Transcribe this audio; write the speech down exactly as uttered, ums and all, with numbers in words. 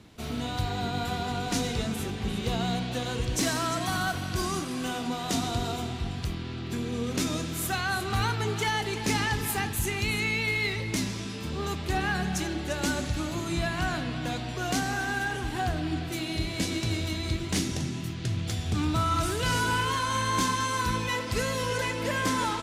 yang setia terjalar purnama, turut sama menjadikan saksi luka cintaku yang tak berhenti. Malam yang ku reka